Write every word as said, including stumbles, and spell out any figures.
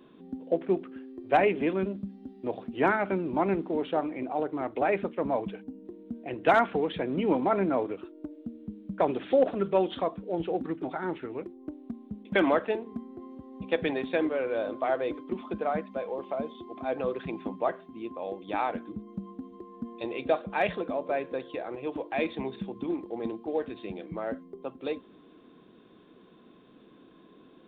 Oproep: wij willen nog jaren mannenkoorzang in Alkmaar blijven promoten. En daarvoor zijn nieuwe mannen nodig. Kan de volgende boodschap onze oproep nog aanvullen? Ik ben Martin. Ik heb in december een paar weken proef gedraaid bij Orpheus op uitnodiging van Bart, die het al jaren doet. En ik dacht eigenlijk altijd dat je aan heel veel eisen moest voldoen om in een koor te zingen, maar dat bleek